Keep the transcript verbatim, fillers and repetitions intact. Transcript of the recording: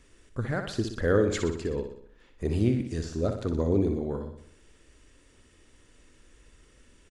Perhaps his parents were killed, and he is left alone in the world.